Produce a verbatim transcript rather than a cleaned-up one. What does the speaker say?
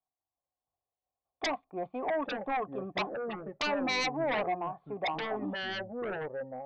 Käskiesi uusi tulkinta, paimaa vuorona sydäntäni.